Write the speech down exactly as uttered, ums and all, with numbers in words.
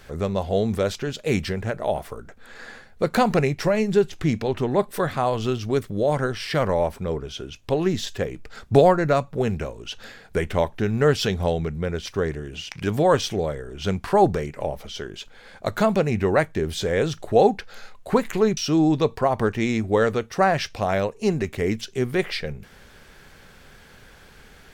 than the HomeVestor's agent had offered. The company trains its people to look for houses with water shut-off notices, police tape, boarded-up windows. They talk to nursing home administrators, divorce lawyers, and probate officers. A company directive says, quote, "Quickly sue the property where the trash pile indicates eviction."